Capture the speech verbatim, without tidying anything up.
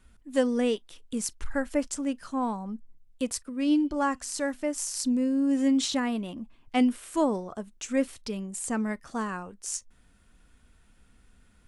The lake is perfectly calm, its green-black surface smooth and shining, and full of drifting summer clouds.